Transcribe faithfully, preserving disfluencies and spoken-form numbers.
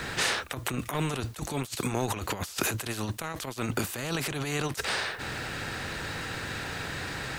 dat een andere toekomst mogelijk was. Het resultaat was een veiligere wereld